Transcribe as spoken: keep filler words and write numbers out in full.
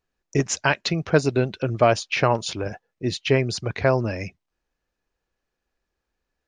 Its acting president and vice-chancellor is James McElnay.